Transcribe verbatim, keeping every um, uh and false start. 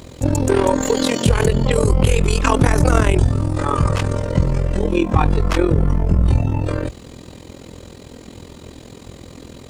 Girl, what you trying to do? K B out past nine. Uh, what we about to do?